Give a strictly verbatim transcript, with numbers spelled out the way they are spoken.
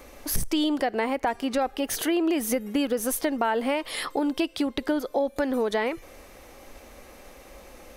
Steam करना है ताकि जो आपके एक्सट्रीमली ज़िद्दी रेजिस्टेंट बाल हैं उनके क्यूटिकल्स ओपन हो जाएं।